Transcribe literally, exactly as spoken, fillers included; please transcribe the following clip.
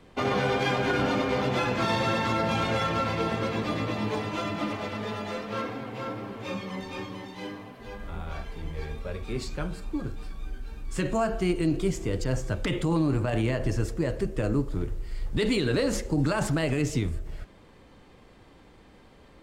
Ești cam scurt. Se poate în chestia aceasta, pe tonuri variate, să spui atâtea lucruri. De pildă, vezi, cu glas mai agresiv.